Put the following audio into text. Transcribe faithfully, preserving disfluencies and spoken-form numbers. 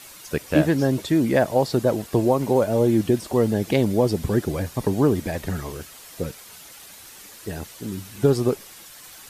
Stick taps. Even then, too, yeah, also that the one goal L A U did score in that game was a breakaway off a really bad turnover. But, yeah, I mean, those are the...